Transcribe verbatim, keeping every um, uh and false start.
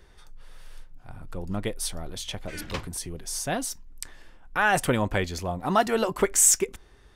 Uh, gold nuggets. Right, let's check out this book and see what it says. Ah, it's twenty-one pages long. I might do a little quick skip